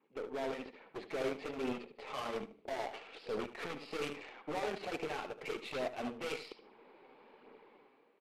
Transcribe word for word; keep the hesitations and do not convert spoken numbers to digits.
that Rollins was going to need time off. So we could see Rollins taken out of the picture, and this